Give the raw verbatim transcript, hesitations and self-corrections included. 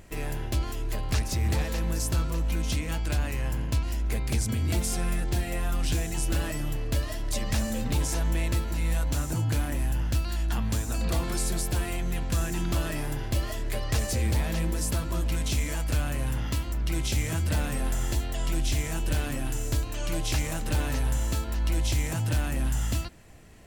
Как потеряли мы с тобой ключи от рая. Как изменить все это, я уже не знаю. Тебя мне не заменит ни одна другая. А мы над пропастью стоим, не понимая. Как потеряли мы с тобой ключи от рая. Ключи от рая, ключи от рая, ключи от рая, ключи от рая.